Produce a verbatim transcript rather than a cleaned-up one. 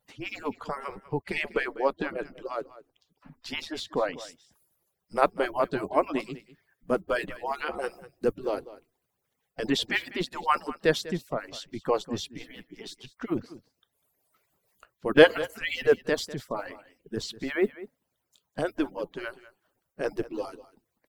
He who come, who came by water and blood, Jesus Christ, not by water only, but by the water and the blood. And the Spirit is the one who testifies, because the Spirit is the truth. For there are three that testify, the Spirit, and the water, and the blood.